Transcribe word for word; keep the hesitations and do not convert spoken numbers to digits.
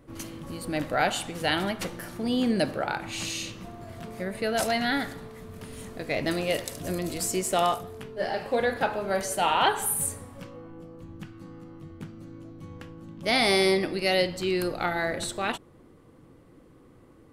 Use my brush because I don't like to clean the brush. You ever feel that way, Matt? Okay, then we get, I'm gonna do sea salt. A quarter cup of our sauce. Then we gotta do our squash.